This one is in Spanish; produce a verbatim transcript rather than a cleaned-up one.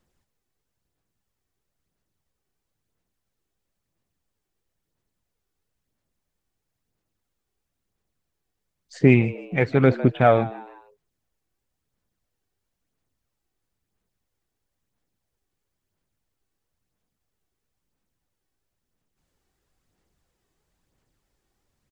Sí, eso lo he escuchado.